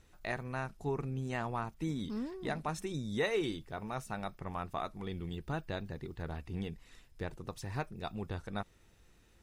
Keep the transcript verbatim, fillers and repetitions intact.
Erna Kurniawati. hmm. Yang pasti yeay, karena sangat bermanfaat melindungi badan dari udara dingin. Biar tetap sehat, gak mudah kena